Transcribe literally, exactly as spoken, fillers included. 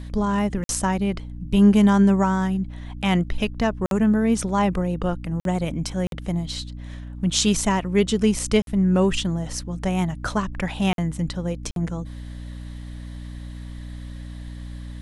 Blythe recited Bingen on the Rhine and picked up Rhoda Murray's library book and read it until he had finished, when she sat rigidly stiff and motionless while Diana clapped her hands until they tingled.